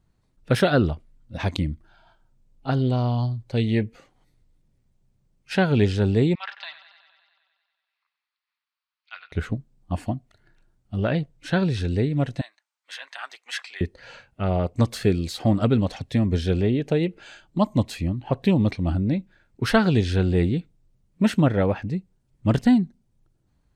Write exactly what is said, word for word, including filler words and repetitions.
فشو قال لها الحكيم؟ قال لها طيب شغلي الجلية مرتين. قالت له شو؟ عفوا. قال لها ايه شغلي الجلية مرتين، مش انت عندك مشكلة آه تنطفي الصحون قبل ما تحطيهم بالجلية؟ طيب ما تنطفيهم، حطيهم مثل ما هني وشغلي الجلية مش مرة واحدة مرتين.